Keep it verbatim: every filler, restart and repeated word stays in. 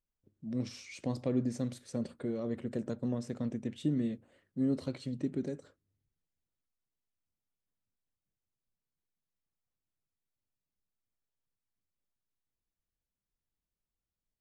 Bon, je je pense pas le dessin parce que c'est un truc euh, avec lequel tu as commencé quand tu étais petit, mais une autre activité peut-être?